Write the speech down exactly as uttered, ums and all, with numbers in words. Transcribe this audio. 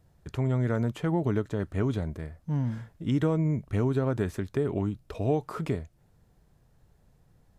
대통령이라는 최고 권력자의 배우자인데 음. 이런 배우자가 됐을 때 오히려 더 크게